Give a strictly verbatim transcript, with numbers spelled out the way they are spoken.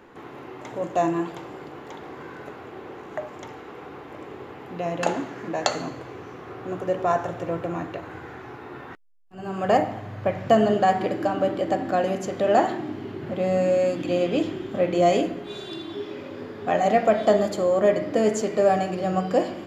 കൂട്ടാനാണ്. എല്ലാവരും ഒന്ന് ഉണ്ടാക്കി നോക്കാം. നമുക്കിതൊരു പാത്രത്തിലോട്ട് മാറ്റാം. നമ്മുടെ പെട്ടെന്ന് ഉണ്ടാക്കിയെടുക്കാൻ പറ്റിയ തക്കാളി വെച്ചിട്ടുള്ള ഒരു ഗ്രേവി റെഡിയായി. വളരെ പെട്ടെന്ന് ചോറ് എടുത്ത് വെച്ചിട്ട് വേണമെങ്കിൽ നമുക്ക്